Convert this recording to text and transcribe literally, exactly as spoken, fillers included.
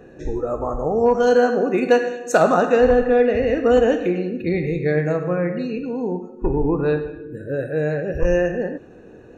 ಪುರ ಮನೋಹರ ಮುದಿದ ಸಮಗರಗಳೇವರ ಕಿಂಕಿಣಿಗಳ ಮಣಿಯು ಪೂರ